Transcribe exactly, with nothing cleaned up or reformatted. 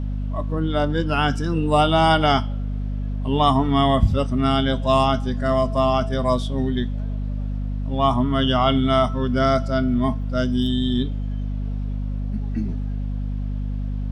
وكل بدعة ضلالة. اللهم وفقنا لطاعتك وطاعة رسولك، اللهم اجعلنا هداة مهتدين.